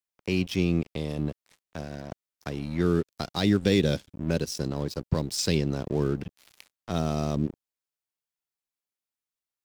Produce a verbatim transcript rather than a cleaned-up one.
aging and uh, Ayur, Ayurveda medicine. I always have problems saying that word. Um,